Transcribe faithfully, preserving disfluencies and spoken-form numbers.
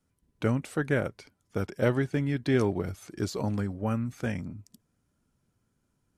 Don't forget that everything you deal with is only one thing.